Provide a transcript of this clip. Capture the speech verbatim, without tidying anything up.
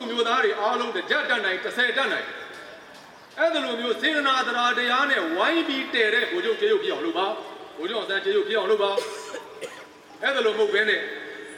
မျိုးသားတွေအားလုံးတကြတတ်နိုင်တစ်ဆယ်တတ်နိုင်အဲ့ဒါလိုမျိုးစေတနာတရားတရားနဲ့ဝိုင်းပြီးတည်တဲ့ဘိုလ်ချုပ်ကျေးရုပ်ပြအောင်လုပ်ပါဘိုလ်ချုပ်အောင်ဆန်းကျေးရုပ်ပြအောင်လုပ်ပါအဲ့ဒါလိုမဟုတ်ဘဲနဲ့